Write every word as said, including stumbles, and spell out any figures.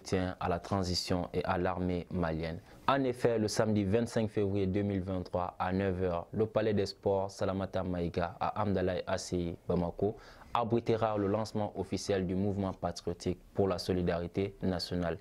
soutien à la transition et à l'armée malienne. En effet, le samedi vingt-cinq février deux mille vingt-trois à neuf heures, le palais des sports Salamata Maïga à Hamdalaye Asseyi, Bamako, abritera le lancement officiel du mouvement patriotique pour la solidarité nationale.